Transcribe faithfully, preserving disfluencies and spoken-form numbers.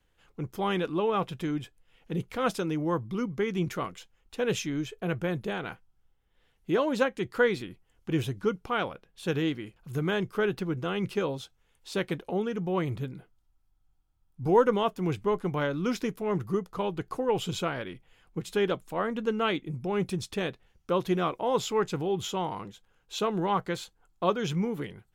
when flying at low altitudes, and he constantly wore blue bathing trunks, tennis shoes, and a bandana. He always acted crazy, but he was a good pilot, said Avey, of the man credited with nine kills, second only to Boyington. Boredom often was broken by a loosely formed group called the Choral Society, which stayed up far into the night in Boyington's tent, belting out all sorts of old songs, some raucous, others moving,